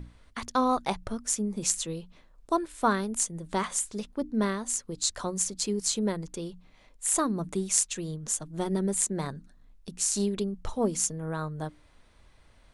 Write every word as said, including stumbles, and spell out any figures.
At all epochs in history, one finds in the vast liquid mass which constitutes humanity some of these streams of venomous men, exuding poison around them.